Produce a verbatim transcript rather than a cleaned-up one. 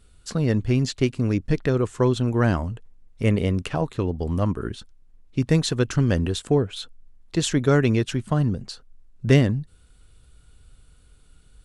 and painstakingly picked out of frozen ground, in incalculable numbers, he thinks of a tremendous force, disregarding its refinements. Then,